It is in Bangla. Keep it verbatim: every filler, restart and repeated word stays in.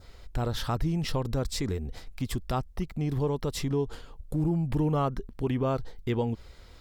তারা স্বাধীন সর্দার ছিলেন, কিছু তাত্ত্বিক নির্ভরতা ছিল কুরুম্ব্রুনাদ পরিবার এবং